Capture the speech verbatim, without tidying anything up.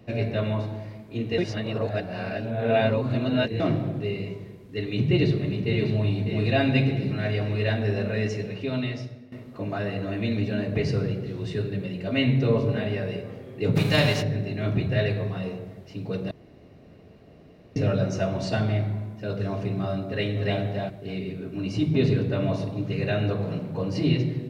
que estamos intentando para recomendación de, del ministerio. Es un ministerio muy, muy grande, que tiene un área muy grande de redes y regiones, con más de nueve mil millones de pesos de distribución de medicamentos, un área de, de hospitales, setenta y nueve hospitales con más de cincuenta. Ahora lanzamos S A M E, ya lo tenemos firmado en treinta eh, municipios y lo estamos integrando con, con C I E S.